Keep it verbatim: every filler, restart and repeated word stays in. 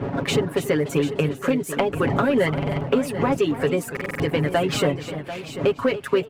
production facility in Prince Edward Island is ready for this kind of innovation. Equipped with